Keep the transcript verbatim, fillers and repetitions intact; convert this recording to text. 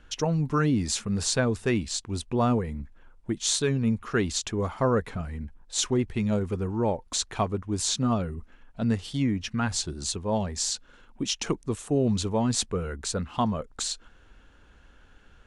A strong breeze from the southeast was blowing, which soon increased to a hurricane, sweeping over the rocks covered with snow and the huge masses of ice, which took the forms of icebergs and hummocks.